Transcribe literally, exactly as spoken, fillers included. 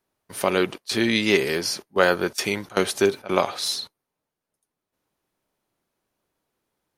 Followed two years where the team posted a loss.